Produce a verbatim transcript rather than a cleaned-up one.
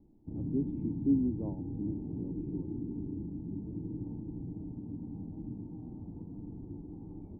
Of this she soon resolved to make herself sure.